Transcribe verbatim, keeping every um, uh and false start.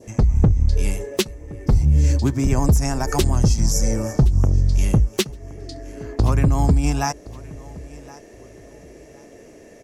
Yeah. We be on ten like I'm one shit zero. Yeah. Holding on me like